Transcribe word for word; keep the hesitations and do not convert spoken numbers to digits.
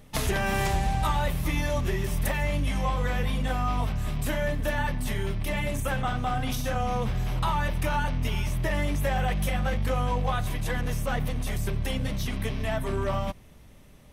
I feel this pain, you already know. Turn that to gains, let my money show. I've got these things that I can't let go. Watch me turn this life into something that you could never own.